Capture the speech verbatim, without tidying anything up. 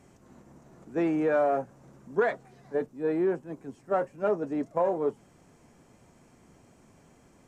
The uh, brick that they used in construction of the depot was